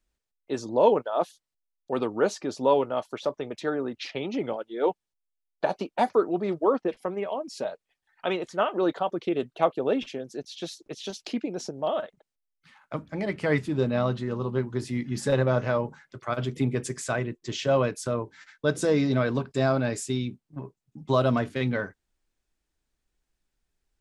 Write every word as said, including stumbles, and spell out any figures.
is low enough, or the risk is low enough for something materially changing on you, that the effort will be worth it from the onset. I mean, it's not really complicated calculations. It's just, it's just keeping this in mind. I'm going to carry through the analogy a little bit, because you, you said about how the project team gets excited to show it. So let's say, you know, I look down and I see blood on my finger.